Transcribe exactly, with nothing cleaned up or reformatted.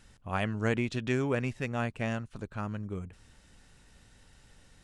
I am ready to do anything I can for the common good.